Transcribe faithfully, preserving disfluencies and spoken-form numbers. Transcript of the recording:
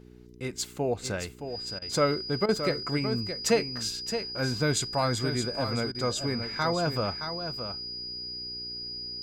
It's Forte. It's Forte. So they both so get green both get ticks, green ticks, and there's no surprise there's really no surprise that Evernote really does, Evernote win. does However, win. However,